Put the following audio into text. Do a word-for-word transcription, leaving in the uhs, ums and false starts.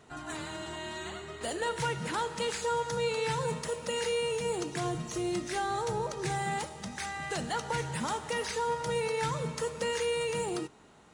तेन पठा के शामी आंख तेरी ये बच जाऊं मैं, तेन पठा के शामी आंख तेरी